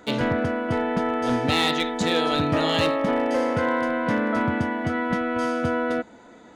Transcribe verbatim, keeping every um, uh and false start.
The magic to anoint